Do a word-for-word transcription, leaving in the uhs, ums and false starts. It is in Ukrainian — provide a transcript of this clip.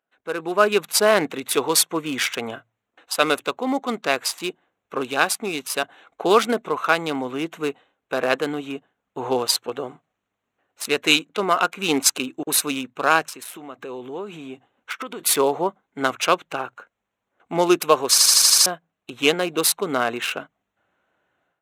перебуває в центрі цього сповіщення. Саме в такому контексті прояснюється кожне прохання молитви, переданої Господом. Святий Тома Аквінський у своїй праці «Сума теології» щодо цього навчав так. Молитва Господня є найдосконаліша.